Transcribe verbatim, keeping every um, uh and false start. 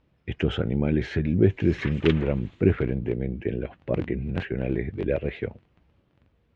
Estos animales silvestres se encuentran preferentemente en los parques nacionales de la región.